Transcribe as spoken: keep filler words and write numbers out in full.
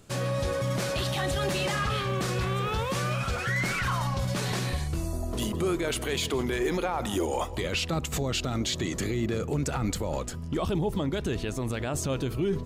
Ich kann schon wieder. Die Bürgersprechstunde im Radio. Der Stadtvorstand steht Rede und Antwort. Joachim Hofmann-Göttich ist unser Gast heute früh.